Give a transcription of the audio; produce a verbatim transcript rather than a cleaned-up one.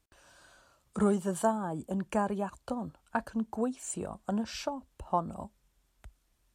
Roedd y ddau yn gariadon ac yn gweithio yn y siop honno.